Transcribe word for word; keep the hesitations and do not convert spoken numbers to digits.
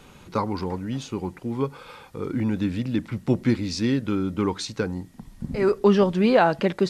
Tarbes aujourd'hui se retrouve une des villes les plus paupérisées de, de l'Occitanie. Et aujourd'hui, à quelques